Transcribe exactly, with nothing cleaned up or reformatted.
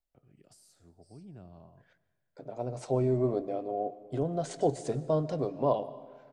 いや、すごいな。なかなかそういう部分で、あの、いろんなスポーツ全般、多分まあ、